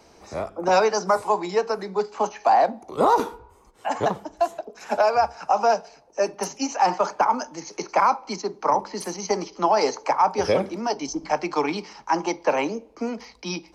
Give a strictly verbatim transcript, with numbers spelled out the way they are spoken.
Ja. Und dann habe ich das mal probiert und ich musste fast speien. Ja. Ja. aber aber äh, das ist einfach, das, es gab diese Praxis, das ist ja nicht neu, es gab ja okay. schon immer diese Kategorie an Getränken, die